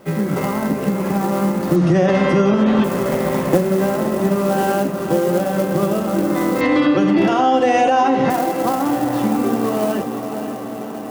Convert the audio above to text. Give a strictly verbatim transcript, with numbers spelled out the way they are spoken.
Together and love you last forever. But now that I have found you, I